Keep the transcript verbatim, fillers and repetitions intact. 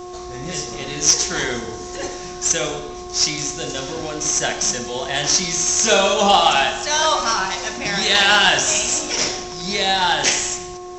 It is true. So she's the number one sex symbol, and she's so hot. So hot, apparently. Yes. Yes.